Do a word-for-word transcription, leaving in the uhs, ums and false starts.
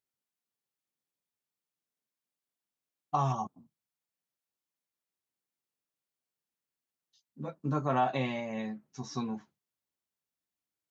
ああ。だだから、えっと、その